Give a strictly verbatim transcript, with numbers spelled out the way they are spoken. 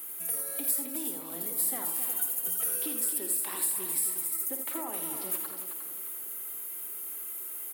It's a meal in itself. Ginster's pasties, the pride of